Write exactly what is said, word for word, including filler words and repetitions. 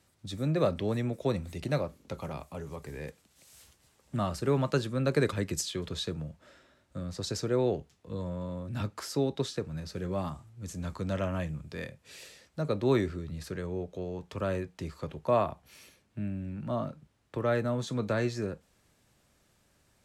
自分ではどうにもこうにもできなかったからあるわけで、まあそれをまた自分だけで解決しようとしても、うん、そしてそれをうんなくそうとしてもね、それは別になくならないので、なんかどういうふうにそれをこう捉えていくかとか、うん、まあ捉え直しも大事だ